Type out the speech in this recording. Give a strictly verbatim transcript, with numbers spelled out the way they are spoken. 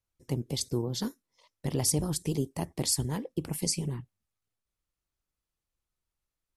tempestuosa per la seva hostilitat personal i professional.